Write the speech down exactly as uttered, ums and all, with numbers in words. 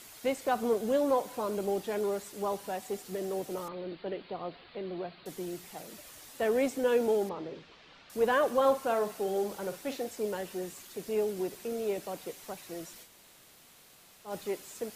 This government will not fund a more generous welfare system in Northern Ireland than it does in the rest of the U K. There is no more money. Without welfare reform and efficiency measures to deal with in-year budget pressures, budgets simply